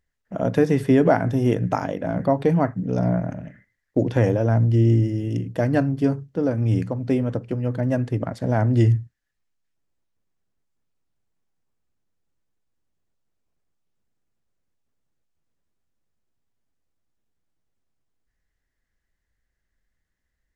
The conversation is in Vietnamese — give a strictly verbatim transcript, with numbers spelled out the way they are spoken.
Ờ, thế thì phía bạn thì hiện tại đã có kế hoạch là cụ thể là làm gì cá nhân chưa? Tức là nghỉ công ty mà tập trung cho cá nhân thì bạn sẽ làm gì?